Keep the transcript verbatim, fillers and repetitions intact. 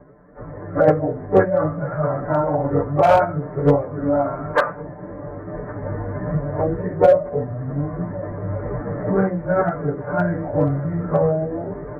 แต่บุกก็ยังหาทางออกจากบ้านตลอดเวลาเขาคิดว่าผมไม่น่าจะใช่คนที่เขา